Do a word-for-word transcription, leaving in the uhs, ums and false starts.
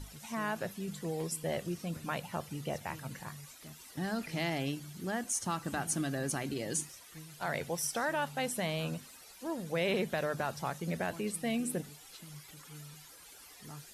have a few tools that we think might help you get back on track. Okay, let's talk about some of those ideas. All right, we'll start off by saying we're way better about talking about these things than